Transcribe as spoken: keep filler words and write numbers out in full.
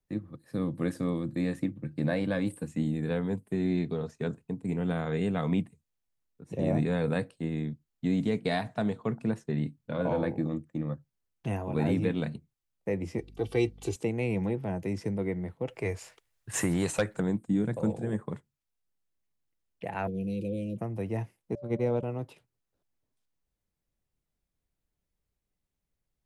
Sí, por eso, por eso te iba a decir, porque nadie la ha visto, así literalmente he conocido a otra gente que no la ve, la omite. Entonces yo, yo Ya. la verdad es que yo diría que hasta mejor que la serie, la otra la que O continúa. ya, O volá, podéis sí. verla ahí. Te dice, Fate Stay Night es muy buena, te diciendo que es mejor que es. Sí, exactamente, yo la encontré O mejor. ya, bueno, y la voy anotando ya. Eso quería ver anoche.